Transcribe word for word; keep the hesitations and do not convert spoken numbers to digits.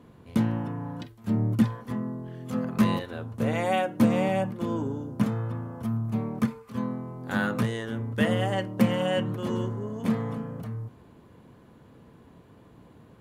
I'm in a bad, bad mood. I'm in a bad, bad mood.